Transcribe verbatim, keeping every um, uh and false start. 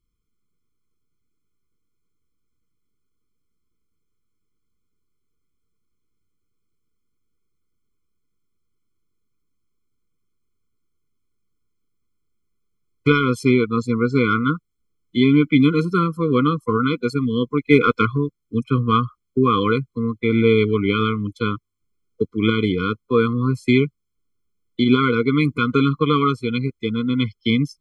Claro, sí, no siempre se gana. Y en mi opinión, eso también fue bueno en Fortnite, de ese modo, porque atrajo muchos más jugadores, como que le volvió a dar mucha popularidad, podemos decir. Y la verdad que me encantan las colaboraciones que tienen en skins.